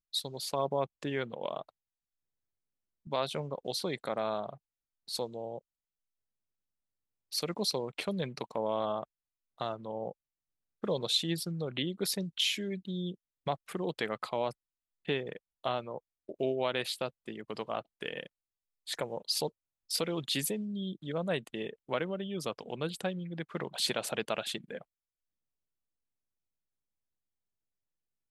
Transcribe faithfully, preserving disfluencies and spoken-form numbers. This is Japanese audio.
そのサーバーっていうのはバージョンが遅いから、その、それこそ去年とかは、あの、プロのシーズンのリーグ戦中にマップローテが変わって、あの、大荒れしたっていうことがあって、しかも、そ、それを事前に言わないで、我々ユーザーと同じタイミングでプロが知らされたらしいんだよ。